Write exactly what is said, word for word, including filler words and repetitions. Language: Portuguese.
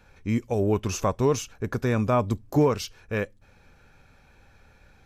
e ou outros fatores que têm dado cores